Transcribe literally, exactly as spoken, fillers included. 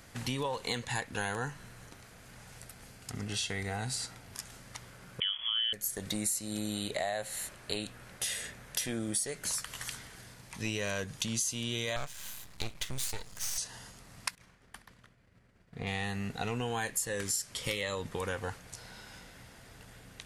DeWalt impact driver. Let me just show you guys. It's the D C F eight two six. The uh, D C F eight two six. And I don't know why it says K L, but whatever.